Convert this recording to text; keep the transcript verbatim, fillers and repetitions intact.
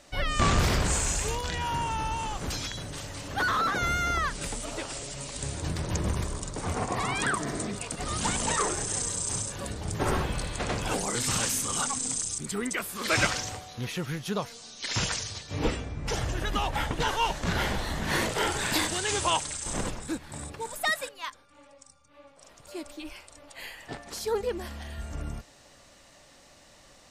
我儿子还死了，你就应该死在这儿。你是不是知道什么？向前走，往后，往那边跑。我不相信你，铁皮，兄弟们，